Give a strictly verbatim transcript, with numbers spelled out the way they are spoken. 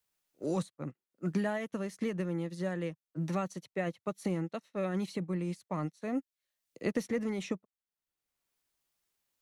оспы. Для этого исследования взяли двадцать пять пациентов, они все были испанцы. Это исследование еще